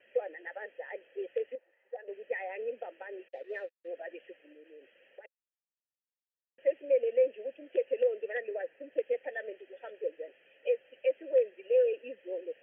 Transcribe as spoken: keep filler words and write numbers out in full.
kwana nabazali sesizana ukuthi ayangibambanisa ngiyavuka besivumeleni sesimelele nje ukuthi umthetho lo nto bana likwazi umthetho eParliament kuhambezana esikwenzileyo izolo